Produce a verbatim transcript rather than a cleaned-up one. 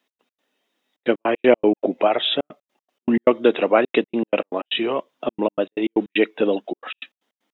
Que vaja a ocupar-se un lloc de treball que tinga relació amb la matèria objecte del curs.